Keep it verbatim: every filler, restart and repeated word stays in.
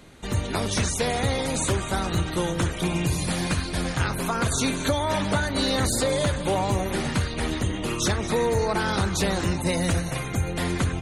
Non ci sei soltanto tu a farci compagnia se vuoi, c'è ancora gente